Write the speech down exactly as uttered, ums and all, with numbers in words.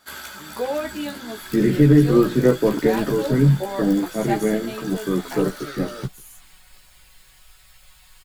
Dirigida y producida por Ken Russell, con Harry Benn como productor asociado.